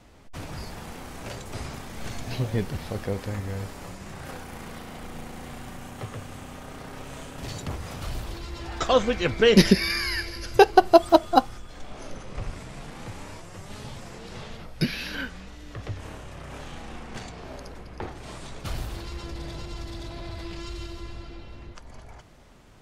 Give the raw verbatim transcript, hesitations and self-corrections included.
Get the fuck out there, guys. Cosmic, you bitch!